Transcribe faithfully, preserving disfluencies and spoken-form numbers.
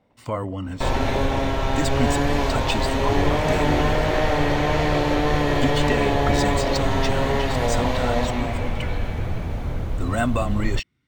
Far one has stood. This principle touches the core of daily living. Each day presents its own challenges, and sometimes we falter. The Rambam reassures